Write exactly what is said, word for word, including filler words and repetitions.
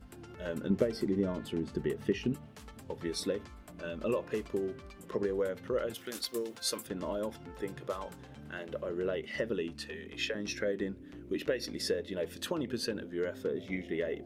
Um, and basically the answer is to be efficient, obviously. Um, a lot of people are probably aware of Pareto's principle, something that I often think about and I relate heavily to exchange trading, which basically said, you know, for twenty percent of your effort is usually eighty